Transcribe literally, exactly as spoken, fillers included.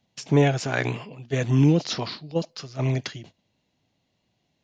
ist Meeresalgen und werden nur zur Schur zusammengetrieben.